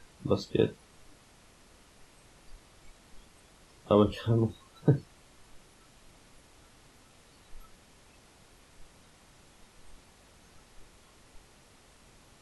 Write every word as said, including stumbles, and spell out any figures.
Basket. Ah ouais, carrément.